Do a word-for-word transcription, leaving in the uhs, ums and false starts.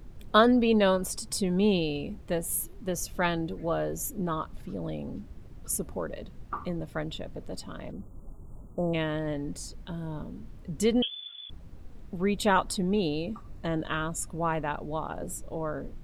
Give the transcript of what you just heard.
Unbeknownst to me, this this friend was not feeling supported in the friendship at the time, and um, didn't reach out to me and ask why that was, or